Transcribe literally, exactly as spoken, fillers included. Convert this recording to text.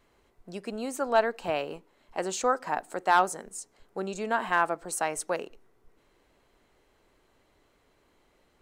You can use the letter K as a shortcut for thousands when you do not have a precise weight.